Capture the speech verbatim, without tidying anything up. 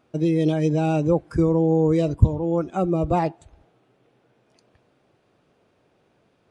الذين إذا ذكروا يذكرون. أما بعد،